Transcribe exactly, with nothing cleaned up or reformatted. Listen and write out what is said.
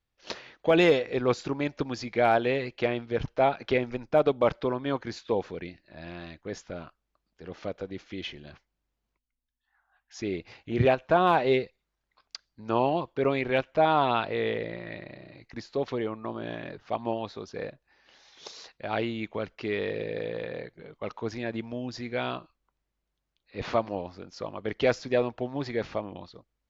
Qual è lo strumento musicale che ha, inverta- che ha inventato Bartolomeo Cristofori? Eh, questa te l'ho fatta difficile. Sì, in realtà è... No, però in realtà è... Cristofori è un nome famoso, se hai qualche qualcosina di musica è famoso, insomma, per chi ha studiato un po' musica è famoso.